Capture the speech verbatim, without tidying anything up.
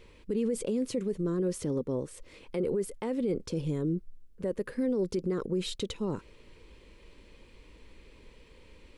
but he was answered with monosyllables, and it was evident to him that the colonel did not wish to talk.